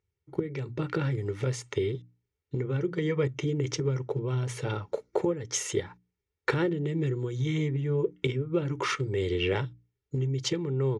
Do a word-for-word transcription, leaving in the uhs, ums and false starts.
kwega mpaka aha yunivasite nibarugayo bataine eki barikubaasa kukora kisya kandi n'emirimo y'ebyo ebi barikushomerera ni mikye munonga.